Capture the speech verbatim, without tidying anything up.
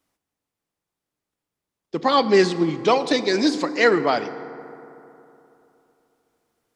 The problem is when you don't take it, and this is for everybody,